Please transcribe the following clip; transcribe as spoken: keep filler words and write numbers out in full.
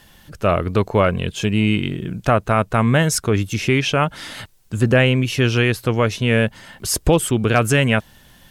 Tak, dokładnie. Czyli ta, ta, ta męskość dzisiejsza, wydaje mi się, że jest to właśnie sposób radzenia